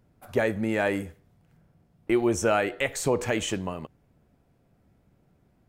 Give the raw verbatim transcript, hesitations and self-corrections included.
gave me a, it was a exhortation moment.